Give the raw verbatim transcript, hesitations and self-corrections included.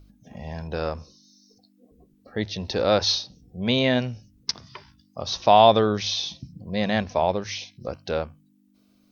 and uh, preaching to us men, us fathers, men and fathers, but uh,